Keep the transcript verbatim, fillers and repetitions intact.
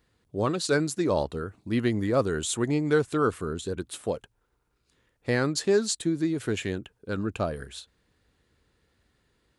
One ascends the altar, leaving the others swinging their thurifers at its foot, hands his to the officiant, and retires.